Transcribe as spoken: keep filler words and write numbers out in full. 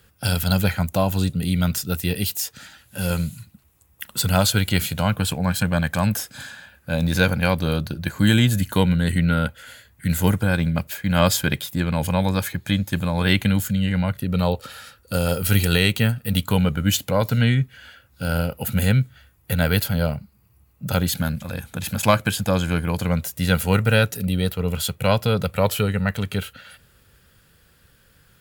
uh, vanaf dat je aan tafel zit met iemand, dat je echt um, zijn huiswerk heeft gedaan. Ik was er onlangs nog bij een klant uh, en die zei van, ja, de, de, de goede leads, die komen met hun, uh, hun voorbereidingmap, hun huiswerk. Die hebben al van alles afgeprint, die hebben al rekenoefeningen gemaakt, die hebben al uh, vergeleken en die komen bewust praten met u uh, of met hem. En hij weet van, ja, daar is mijn, allee, daar is mijn slaagpercentage veel groter, want die zijn voorbereid en die weten waarover ze praten. Dat praat veel gemakkelijker.